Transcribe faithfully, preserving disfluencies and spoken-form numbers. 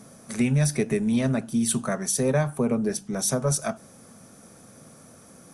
Las líneas que tenían aquí su cabecera fueron desplazadas a